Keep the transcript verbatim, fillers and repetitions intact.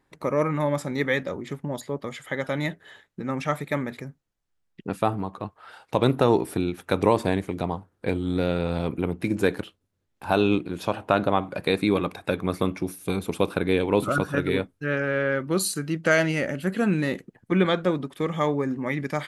قرار ان هو مثلا يبعد او يشوف مواصلات او يشوف حاجة تانية، لانه مش عارف يكمل كده. فاهمك اه. طب انت في ال... كدراسة يعني في الجامعة ال... لما تيجي تذاكر، هل الشرح بتاع الجامعة بيبقى كافي ولا بتحتاج مثلا تشوف سورسات خارجية ولو سؤال سورسات حلو. خارجية؟ آه، بص دي بتاع يعني الفكرة ان كل مادة والدكتورها والمعيد بتاعها